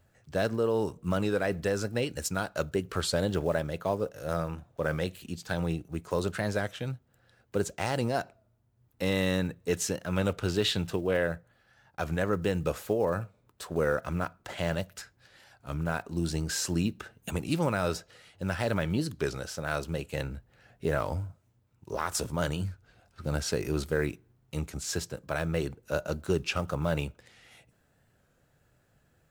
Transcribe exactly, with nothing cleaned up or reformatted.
that little money that I designate, it's not a big percentage of what I make all the um, what I make each time we we close a transaction, but it's adding up, and it's I'm in a position to where I've never been before, to where I'm not panicked, I'm not losing sleep. I mean, even when I was in the height of my music business and I was making, you know, lots of money, I was gonna say it was very inconsistent, but I made a, a good chunk of money.